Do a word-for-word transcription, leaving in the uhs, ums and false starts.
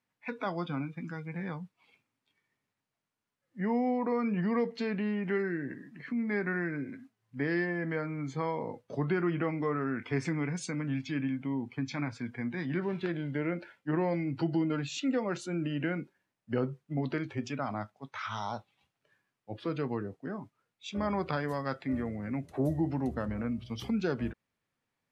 했다고 저는 생각을 해요. 요런 유럽 제리를 흉내를 내면서 그대로 이런 거를 계승을 했으면 일제일도 괜찮았을 텐데, 일본 제리들은 이런 부분을 신경을 쓴 일은 몇 모델 되질 않았고 다 없어져 버렸고요. 시마노 다이와 같은 경우에는 고급으로 가면은 무슨 손잡이를